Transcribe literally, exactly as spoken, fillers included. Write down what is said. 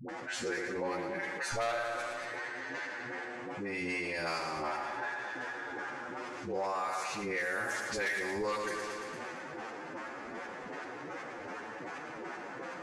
actually going to cut the uh, block here. Take a look at